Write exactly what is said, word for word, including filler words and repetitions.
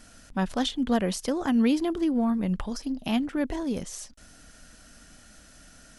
My flesh and blood are still unreasonably warm and pulsing and rebellious.